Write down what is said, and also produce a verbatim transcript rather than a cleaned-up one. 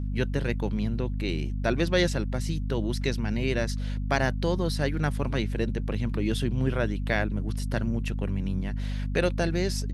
yo te recomiendo que tal vez vayas al pasito, busques maneras. Para todos hay una forma diferente. Por ejemplo, yo soy muy radical, me gusta estar mucho con mi niña, pero tal vez